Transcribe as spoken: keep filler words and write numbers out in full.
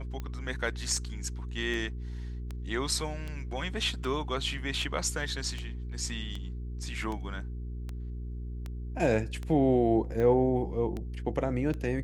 um pouco do mercado de skins, porque eu sou um bom investidor, gosto de investir bastante nesse, nesse, nesse jogo, né? É, tipo, eu, eu, tipo, pra mim eu tenho